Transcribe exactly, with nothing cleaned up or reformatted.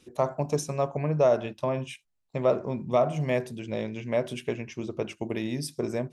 está acontecendo na comunidade. Então, a gente tem va- vários métodos, né? Um dos métodos que a gente usa para descobrir isso, por exemplo,